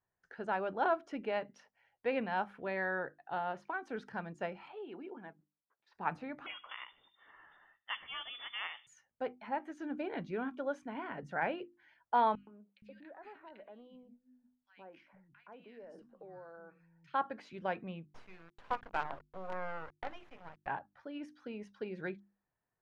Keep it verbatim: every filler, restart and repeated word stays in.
'Cause I would love to get big enough where, uh, sponsors come and say, "Hey, we wanna sponsor your podcast." That really matters. But that is an advantage, you don't have to listen to ads, right? Um, if you ever have any, like, ideas or topics you'd like me to talk about or anything like that, please, please, please reach